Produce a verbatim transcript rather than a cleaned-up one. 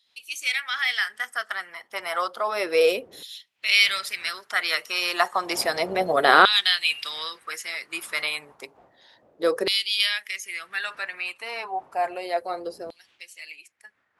Y quisiera más adelante hasta trane- tener otro bebé, pero sí me gustaría que las condiciones mejoraran y todo fuese diferente. Yo creería que si Dios me lo permite, buscarlo ya cuando sea un especialista.